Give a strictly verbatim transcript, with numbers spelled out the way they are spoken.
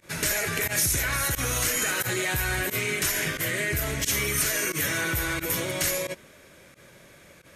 perché siamo italiani e non ci fermiamo.